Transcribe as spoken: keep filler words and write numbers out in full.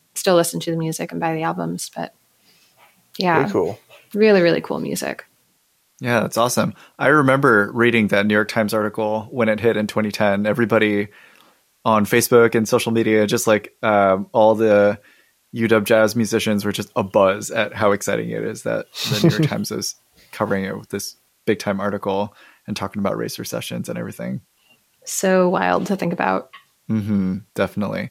still listen to the music and buy the albums. But yeah, very cool. Really, really cool music. Yeah, that's awesome. I remember reading that New York Times article when it hit in twenty ten. Everybody on Facebook and social media, just like um, all the U W jazz musicians were just abuzz at how exciting it is that the New York Times is covering it with this big time article and talking about race recessions and everything. So wild to think about. Mm-hmm, definitely.